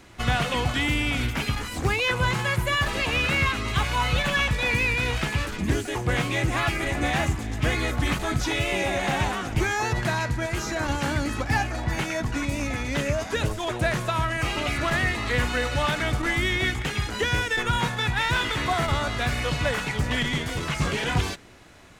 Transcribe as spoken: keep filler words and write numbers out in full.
Melody. Swinging with the sound we hear for you and me. Music bringing happiness, bringing people cheer. Good vibrations wherever we appear. Discotheques are in full swing, everyone agrees. Get it off and having fun, that's the place to be. Swing it up.